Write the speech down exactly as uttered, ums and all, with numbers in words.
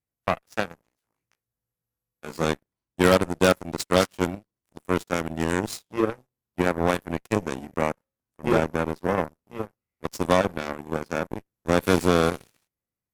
seventies. It's like, you're out of the death and destruction for the first time in years. Yeah. You have a wife and a kid that you brought from yeah. Baghdad as well. Yeah. What's the vibe now? Are you guys happy? Life as a